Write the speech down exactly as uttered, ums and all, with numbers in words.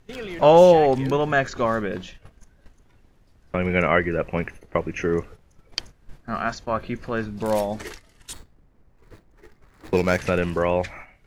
Oh, Middlemax garbage. I'm not even gonna argue that point, 'cause it's probably true. Now, Aspak, he plays Brawl. Middlemax not in Brawl.